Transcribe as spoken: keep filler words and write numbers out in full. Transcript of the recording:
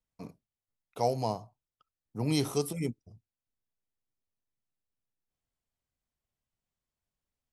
高吗？容易喝醉吗？